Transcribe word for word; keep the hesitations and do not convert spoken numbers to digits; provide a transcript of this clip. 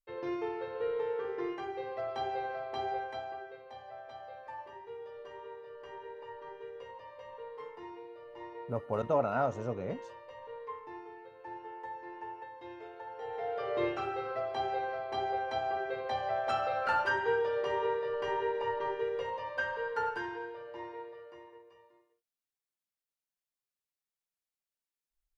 Los porotos granados, ¿eso qué es?